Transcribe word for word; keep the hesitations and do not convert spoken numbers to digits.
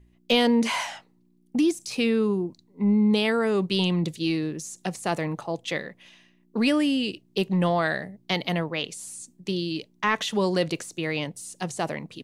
And these two narrow-beamed views of Southern culture really ignore and, and erase the actual lived experience of Southern people.